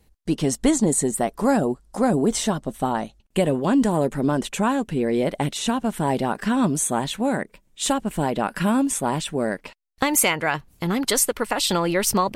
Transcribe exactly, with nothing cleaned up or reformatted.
Because businesses that grow, grow with Shopify. Get a one dollar per month trial period at shopify.com slash work. Shopify.com slash work. I'm Sandra, and I'm just the professional your small